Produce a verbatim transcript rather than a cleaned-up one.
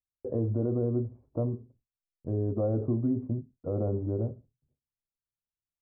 Ezbere dayalı bir sistem e, dayatıldığı için öğrencilere